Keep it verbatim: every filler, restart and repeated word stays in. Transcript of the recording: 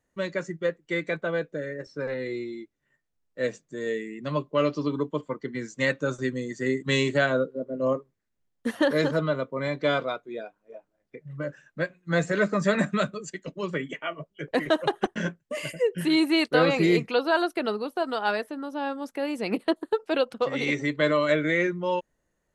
casi que canta B T S y este, y no me acuerdo otros grupos porque mis nietas y mi, sí, mi hija, la menor, esa me la ponían cada rato ya, ya. Me, me, me sé las canciones, no sé cómo se llaman. Sí, sí, todo bien. Sí. Incluso a los que nos gustan, no, a veces no sabemos qué dicen, pero todo sí, bien. Sí, pero el ritmo